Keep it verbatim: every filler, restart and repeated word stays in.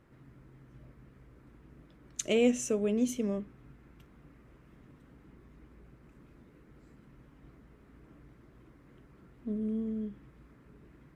Eso, buenísimo. Mm.